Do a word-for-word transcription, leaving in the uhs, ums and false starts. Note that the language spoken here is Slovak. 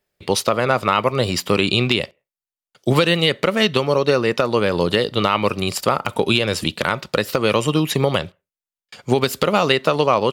postavená v námornej histórii Indie. Uvedenie prvej domorodej lietadlovej lode do námorníctva ako í en es Vikrant predstavuje rozhodujúci moment. Vôbec prvá lietadlová loď